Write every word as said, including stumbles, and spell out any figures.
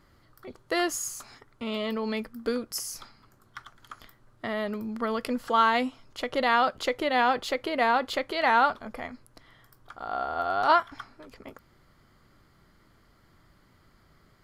like this, and we'll make boots. And we're looking fly. Check it out, check it out, check it out, check it out. Okay. Uh, we can make